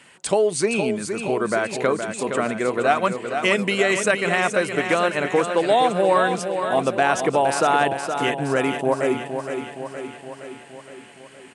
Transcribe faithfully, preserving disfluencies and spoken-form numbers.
Tolzien is the quarterback's coach. I'm still trying to get over that one. N B A second half has begun, and of course the Longhorns on the basketball side getting ready for a